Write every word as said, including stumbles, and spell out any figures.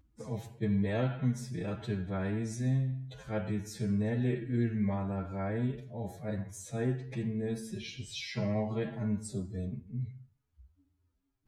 auf bemerkenswerte Weise traditionelle Ölmalerei auf ein zeitgenössisches Genre anzuwenden.